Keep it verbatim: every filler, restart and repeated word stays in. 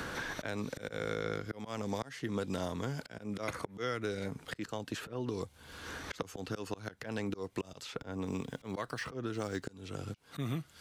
En uh, Ramana Maharshi met name. En daar gebeurde gigantisch veel door. Dus daar vond heel veel herkenning door plaats. En een, een wakker schudden zou je kunnen zeggen. Mm-hmm.